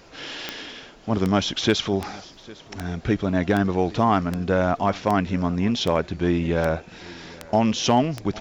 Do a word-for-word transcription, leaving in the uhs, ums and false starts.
one of the most successful uh, people in our game of all time, and uh, I find him on the inside to be uh, on song with